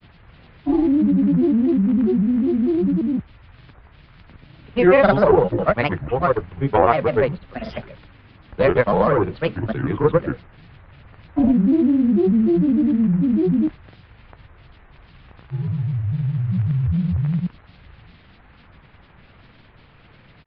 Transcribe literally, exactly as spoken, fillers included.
Here comes the rule for making more before I have been reached for a second. Therefore, with its frequency is restricted.